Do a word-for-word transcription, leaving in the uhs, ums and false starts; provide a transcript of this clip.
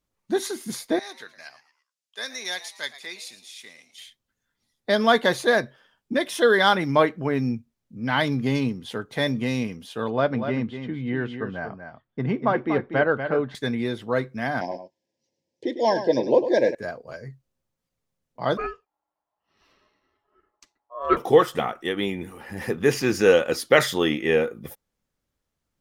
This is the standard now. Then the expectations change. And like I said, Nick Sirianni might win nine games or ten games or eleven, eleven games, games two years, two years from, now. from now. And he and might he be might a be better, better coach than he is right now. People aren't going to look at it that way. Are they? Of course not. I mean, this is a, especially uh,